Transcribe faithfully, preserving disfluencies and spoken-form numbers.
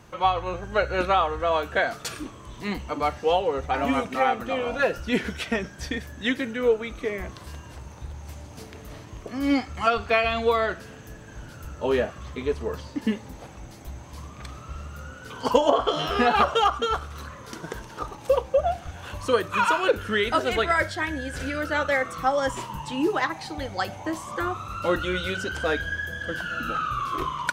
If I was to spit this out, no, I can't. Mm, if I swallow this, I don't you have to have enough. You can do this. You can do. You can do what we can. Mm, it's getting worse. Oh yeah, it gets worse. So wait, did someone create this? Okay, as like... for our Chinese viewers out there, tell us: do you actually like this stuff, or do you use it to like?